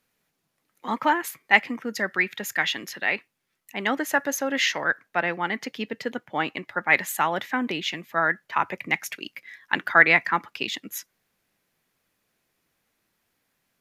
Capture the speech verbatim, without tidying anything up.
Well, class, that concludes our brief discussion today. I know this episode is short, but I wanted to keep it to the point and provide a solid foundation for our topic next week on cardiac complications.